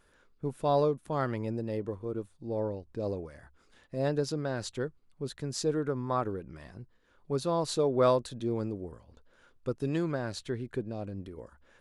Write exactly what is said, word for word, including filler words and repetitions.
who followed farming in the neighborhood of Laurel, Delaware, and as a master was considered a moderate man, was also well-to-do in the world. But the new master he could not endure,